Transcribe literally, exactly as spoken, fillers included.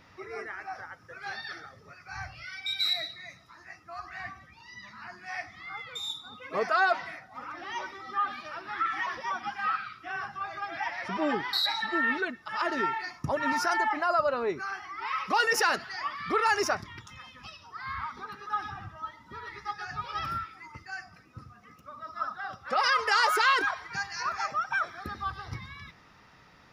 Gautam! Subbu, Subbu, ulla aadu. Avanu Nishant pinnala varavai. Goal Nishant! Good run Nishant! Turn da sir!